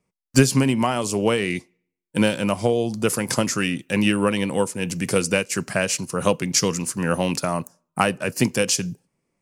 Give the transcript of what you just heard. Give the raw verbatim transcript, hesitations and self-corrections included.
this many miles away in a, in a whole different country, and you're running an orphanage because that's your passion for helping children from your hometown. I, I think that should